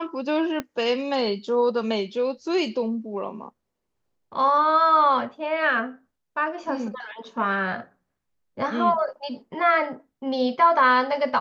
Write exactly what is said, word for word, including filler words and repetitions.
不就是北美洲的美洲最东部了吗？哦，天呀，八个小时的嗯轮船，然后嗯，你那你到达那个岛